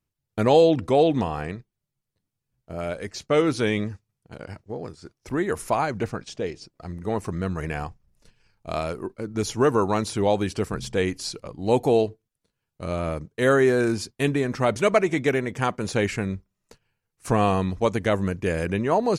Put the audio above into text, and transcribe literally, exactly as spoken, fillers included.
an old gold mine uh, exposing, uh, what was it, three or five different states. I'm going from memory now. Uh, this river runs through all these different states, uh, local uh, areas, Indian tribes. Nobody could get any compensation from what the government did. And you almost